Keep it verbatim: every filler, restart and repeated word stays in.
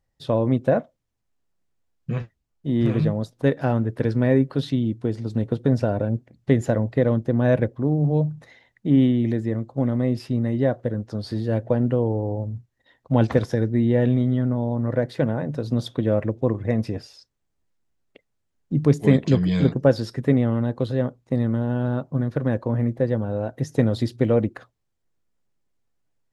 a vomitar y lo Ujú. llevamos tre- a donde tres médicos y pues los médicos pensaron, pensaron que era un tema de reflujo y les dieron como una medicina y ya, pero entonces ya cuando, como al tercer día el niño no, no reaccionaba, entonces nos tocó llevarlo por urgencias. Y pues te- Uy, qué lo, que- lo miedo. que pasó es que tenía una cosa, llama- tenía una, una enfermedad congénita llamada estenosis pelórica.